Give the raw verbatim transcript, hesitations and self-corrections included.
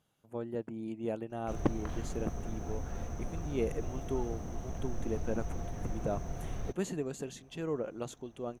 voglia di, di allenarti e di essere attivo e quindi è, è molto, molto utile per appunto attività. E poi se devo essere sincero, l'ascolto anche